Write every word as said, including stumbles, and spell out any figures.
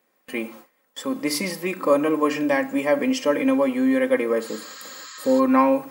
three. So this is the kernel version that we have installed in our U Eureka devices. So now